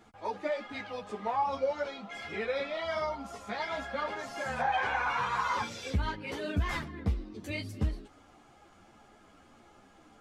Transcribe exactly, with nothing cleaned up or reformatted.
Okay, people, tomorrow morning, ten a m, Santa's coming to town. Walking around Christmas